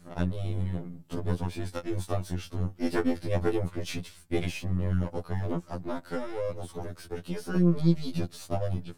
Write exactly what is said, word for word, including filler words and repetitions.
Они подготовили инстанции, что эти объекты необходимо включить в перечень ОКНов, однако ну, скоро экспертиза не видит оснований для